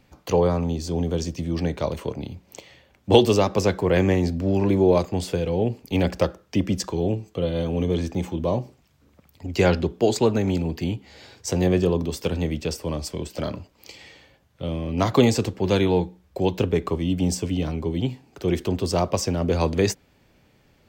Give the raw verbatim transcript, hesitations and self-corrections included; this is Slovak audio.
Trojanmi z Univerzity v Južnej Kalifornii. Bol to zápas ako remeň s búrlivou atmosférou, inak tak typickou pre univerzitný futbal, kde až do poslednej minúty sa nevedelo, kto strhne víťazstvo na svoju stranu. Nakoniec sa to podarilo quarterbackovi Vinceovi Youngovi, ktorý v tomto zápase nabehal dvesto